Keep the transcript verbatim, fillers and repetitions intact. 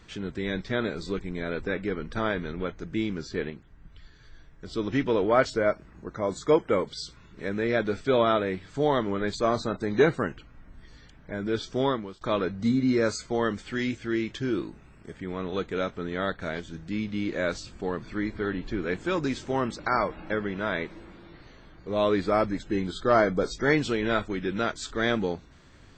that the antenna is looking at at that given time and what the beam is hitting. And so the people that watched that were called scope dopes, and they had to fill out a form when they saw something different. And this form was called a D D S Form three thirty-two. If you want to look it up in the archives, the D D S Form three thirty-two. They filled these forms out every night with all these objects being described, but strangely enough, we did not scramble